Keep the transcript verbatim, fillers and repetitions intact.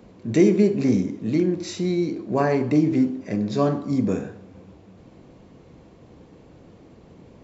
David Lee Lim Chee Wai David and John Eber